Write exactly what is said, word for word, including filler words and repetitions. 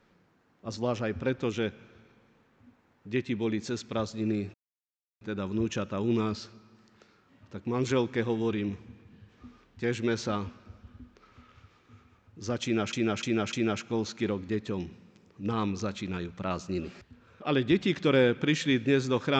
A zvlášť aj preto, že deti boli cez prázdniny, teda vnúčata u nás, tak manželke hovorím, težme sa, začína, začína, začína, začína školský rok deťom, nám začínajú prázdniny. Ale deti, ktoré prišli dnes do chrámu,